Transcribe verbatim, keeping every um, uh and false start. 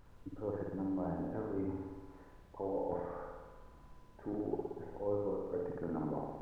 perfect number, and every power of two is also a practical number.